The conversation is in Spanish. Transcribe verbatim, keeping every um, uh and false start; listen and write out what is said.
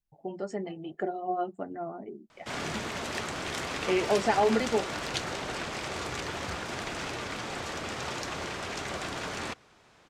juntos en el micrófono y así. Eh, o sea, hombre y mu